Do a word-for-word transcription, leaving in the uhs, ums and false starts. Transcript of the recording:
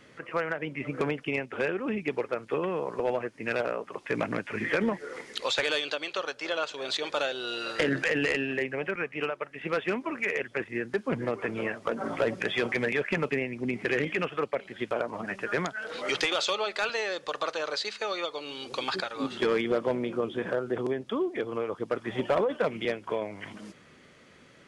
Vale unas veinticinco mil quinientos euros y que por tanto lo vamos a destinar a otros temas nuestros internos. O sea que el ayuntamiento retira la subvención para el... El, el, el ayuntamiento retira la participación porque el presidente pues no tenía, bueno, la impresión que me dio es que no tenía ningún interés en que nosotros participáramos en este tema. ¿Y usted iba solo, alcalde, por parte de Arrecife o iba con, con más cargos? Yo iba con mi concejal de Juventud, que es uno de los que participaba, y también con...